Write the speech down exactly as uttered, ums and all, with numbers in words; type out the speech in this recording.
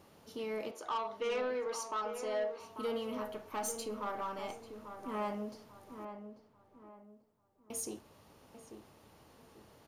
here. It's all very responsive. You don't even have to press too hard on it. And and and I see. I see.